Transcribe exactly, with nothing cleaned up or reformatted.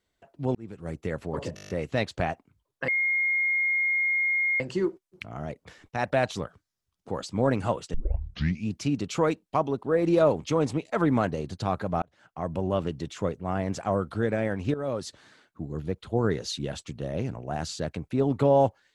we'll leave it right there for okay. today. Thanks, Pat. Thank you. All right. Pat Batchelor, of course, morning host at G E T Detroit Public Radio, joins me every Monday to talk about our beloved Detroit Lions, our gridiron heroes who were victorious yesterday in a last-second field goal